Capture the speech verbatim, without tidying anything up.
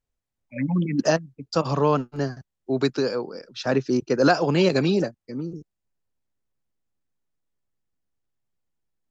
عيون القلب سهرانة وبت... مش عارف ايه كده، لا اغنية جميلة جميلة.